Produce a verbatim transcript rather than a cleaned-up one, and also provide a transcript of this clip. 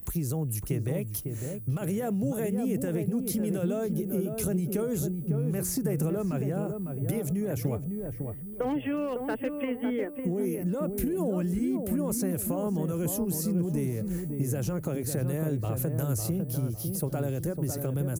Prison du Québec. Du Québec. Maria Mourani Maria est avec nous, criminologue et chroniqueuse. Et Merci d'être là, Maria. Bienvenue à Choix. Bonjour, ça fait plaisir. Oui, là, plus on lit, plus on s'informe. On a reçu aussi, nous, des, des agents correctionnels, ben, en fait, d'anciens qui, qui sont à la retraite, mais c'est quand même